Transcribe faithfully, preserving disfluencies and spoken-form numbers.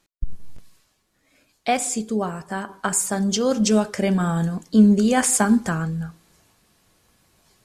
È situata a San Giorgio a Cremano, in via Sant'Anna.